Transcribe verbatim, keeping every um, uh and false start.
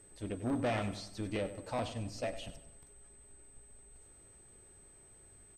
to the boom bands, to their percussion section.